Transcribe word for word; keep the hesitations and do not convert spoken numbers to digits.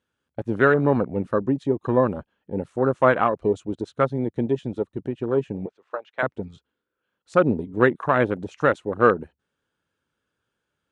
At the very moment when Fabrizio Colonna, in a fortified outpost, was discussing the conditions of capitulation with the French captains, suddenly great cries of distress were heard.